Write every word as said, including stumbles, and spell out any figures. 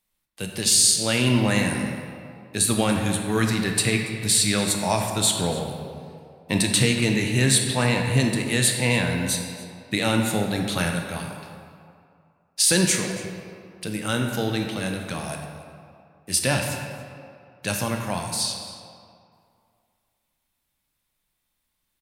that this slain Lamb is the one who's worthy to take the seals off the scroll and to take into his plan, into his hands, the unfolding plan of God. Central to the unfolding plan of God is death, death on a cross.